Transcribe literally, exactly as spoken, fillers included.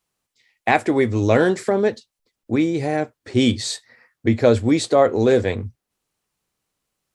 After we've learned from it, we have peace because we start living